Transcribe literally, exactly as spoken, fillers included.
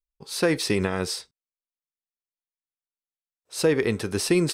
save scene as, save it into the scenes